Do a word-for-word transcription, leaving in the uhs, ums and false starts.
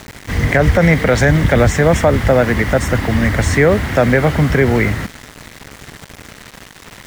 Cal tenir present que la seva falta d'habilitats de comunicació també va contribuir.